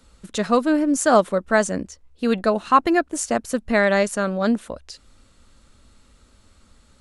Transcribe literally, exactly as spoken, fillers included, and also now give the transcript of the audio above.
If Jehovah himself were present, he would go hopping up the steps of paradise on one foot.